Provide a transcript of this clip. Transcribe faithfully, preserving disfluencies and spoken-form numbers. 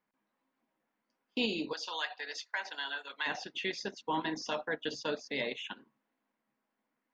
He was elected as president of the Massachusetts Woman Suffrage Association.